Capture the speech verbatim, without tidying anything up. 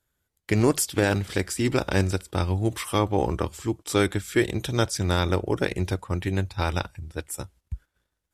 Genutzt werden flexibel einsetzbare Hubschrauber und auch Flugzeuge für internationale oder interkontinentale Einsätze.